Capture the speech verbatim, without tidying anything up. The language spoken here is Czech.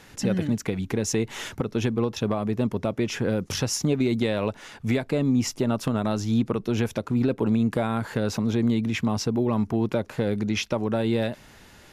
a technické výkresy, protože bylo třeba, aby ten potápěč přesně věděl, v jakém místě na co narazí, protože v takovýchhle podmínkách samozřejmě, i když má sebou lampu, tak když ta voda je